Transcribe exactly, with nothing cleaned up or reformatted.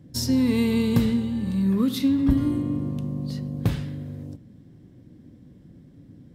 See what you meant.